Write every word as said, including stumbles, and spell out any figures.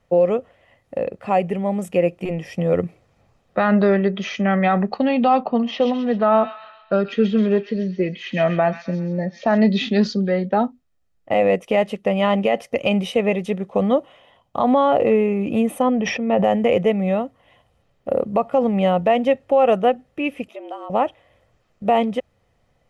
doğru e, kaydırmamız gerektiğini düşünüyorum. Ben de öyle düşünüyorum. Ya bu konuyu daha konuşalım ve daha e, çözüm üretiriz diye düşünüyorum ben seninle. Sen ne düşünüyorsun Beyda? Evet, gerçekten yani gerçekten endişe verici bir konu ama e, insan düşünmeden de edemiyor. E, bakalım ya, bence bu arada bir fikrim daha var. Bence